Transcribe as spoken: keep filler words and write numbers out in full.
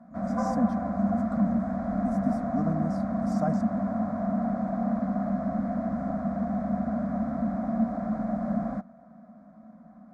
is essential to overcome. It's this willingness, decisiveness.